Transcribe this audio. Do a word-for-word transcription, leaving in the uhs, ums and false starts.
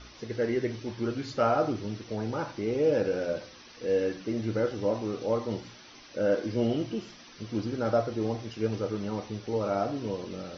Secretaria da Agricultura do Estado, junto com a Emater, é, tem diversos órgãos, órgãos é, juntos. Inclusive, na data de ontem, tivemos a reunião aqui em Colorado, no, na